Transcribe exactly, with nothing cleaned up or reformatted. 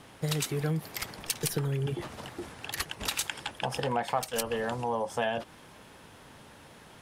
Yeah, dude, I'm... It's annoying me. I was hitting my shots earlier, I'm a little sad.